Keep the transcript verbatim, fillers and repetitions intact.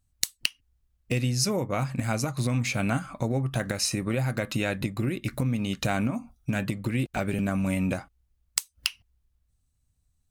Erizooba nihaza kuza omushana oba obutagasi buri hagati ya diguri ikumi n'itaano na diguri abiri na mwenda.